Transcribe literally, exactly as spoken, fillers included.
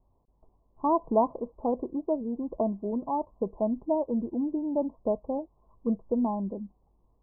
Haslach ist heute überwiegend ein Wohnort für Pendler in die umliegenden Städte und Gemeinden.